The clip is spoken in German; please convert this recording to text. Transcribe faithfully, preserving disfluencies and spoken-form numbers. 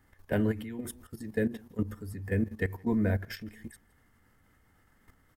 Dann Regierungspräsident und Präsident der kurmärkischen Kriegsmarine.